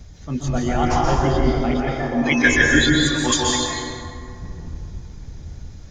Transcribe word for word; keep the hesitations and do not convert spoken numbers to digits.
Von zwei Jahren arbeite ich im Bereich der Barometrie der Erlösungsforschung.